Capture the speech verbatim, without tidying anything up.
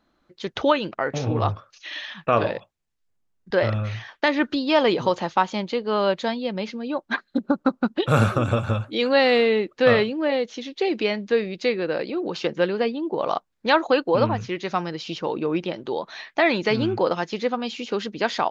就脱颖而出了。哦，大对佬。对，嗯。但是毕业了以后才发现这个专业没什么用。因为对，嗯因为其实这边对于这个的，因为我选择留在英国了。你要是回国的话，其嗯实这方面的需求有一点多，但是你在英嗯国的话，其实这方面需求是比较少